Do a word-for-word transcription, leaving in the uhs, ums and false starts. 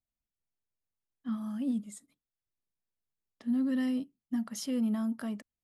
ああ、いいですね。どのぐらい、なんか週に何回とか